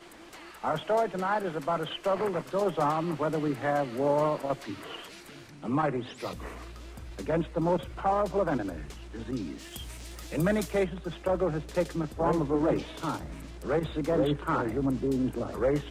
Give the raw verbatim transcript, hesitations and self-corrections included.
Our story tonight is about a struggle that goes on whether we have war or peace. A mighty struggle against the most powerful of enemies, disease. In many cases, the struggle has taken the form of a race, time. A race against race time, human beings' life. A race